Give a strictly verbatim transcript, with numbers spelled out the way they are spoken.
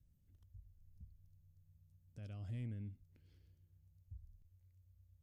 that Al-Haymon